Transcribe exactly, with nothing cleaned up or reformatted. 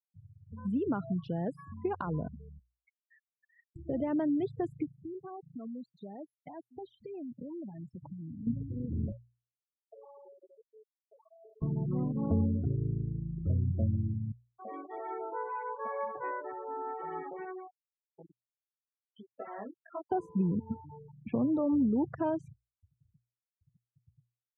Sie machen Jazz für alle. Bei der man nicht das Gefühl hat, man muss Jazz erst verstehen, um reinzukommen. Die Band kommt aus Wien. Rund um Lukas